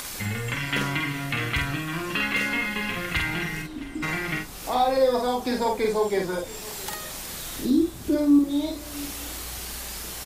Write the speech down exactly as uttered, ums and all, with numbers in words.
あれは OK です OK です OK です。いっぷんに